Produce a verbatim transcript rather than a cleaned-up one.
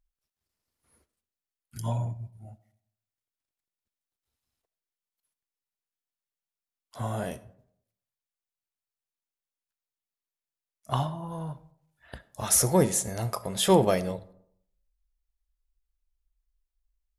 ああ、はい。ああ、あ、すごいですね。なんかこの商売の、